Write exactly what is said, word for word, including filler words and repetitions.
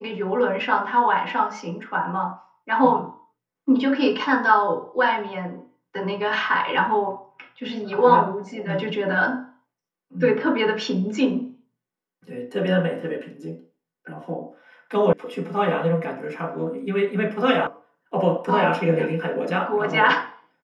那个游轮上，它晚上行船嘛，然后你就可以看到外面的那个海，然后就是一望无际的，就觉得对特别的平静。对，特别的美，特别平静。然后跟我去葡萄牙那种感觉差不多，因为因为葡萄牙哦不，葡萄牙是一个临海国家，国家。